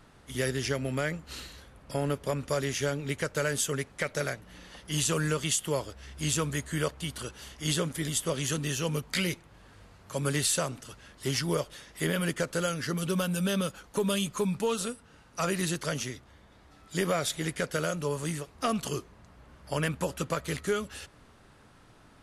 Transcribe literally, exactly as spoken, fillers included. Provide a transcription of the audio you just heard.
Il y a déjà un moment, on ne prend pas les gens, les Catalans sont les Catalans. Ils ont leur histoire, ils ont vécu leur titre, ils ont fait l'histoire, ils ont des hommes clés, comme les centres, les joueurs, et même les Catalans. Je me demande même comment ils composent avec les étrangers. Les Basques et les Catalans doivent vivre entre eux. On n'importe pas quelqu'un.